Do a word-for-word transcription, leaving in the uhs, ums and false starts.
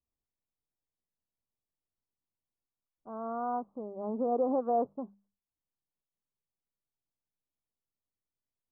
Ah, sim, a engenharia reversa.